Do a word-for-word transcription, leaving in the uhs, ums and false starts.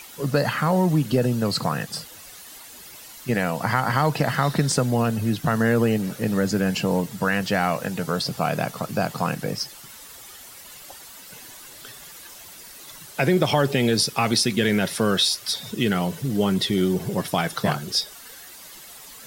but how are we getting those clients? You know, how how can how can someone who's primarily in, in residential branch out and diversify that that client base? I think the hard thing is obviously getting that first, you know, one, two, or five clients.